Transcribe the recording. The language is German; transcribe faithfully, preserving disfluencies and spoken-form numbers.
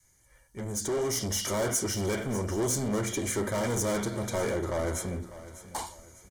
Im historischen Streit zwischen Letten und Russen möchte ich für keine Seite Partei ergreifen.